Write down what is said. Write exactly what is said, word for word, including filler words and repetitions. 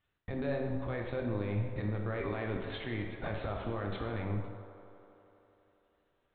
And then, quite suddenly, in the bright light of the street, I saw Florence running.